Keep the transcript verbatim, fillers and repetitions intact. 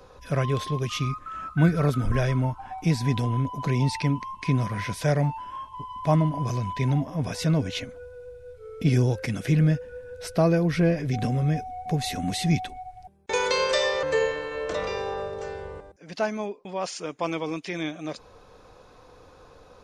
радіослухачі, ми розмовляємо із відомим українським кінорежисером паном Валентином Васяновичем. Його кінофільми стали вже відомими по всьому світу. Вітаємо вас, пане Валентине, на